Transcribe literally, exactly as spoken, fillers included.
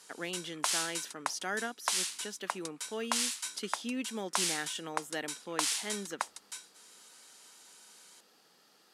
that range in size from startups with just a few employees to huge multinationals that employ tens of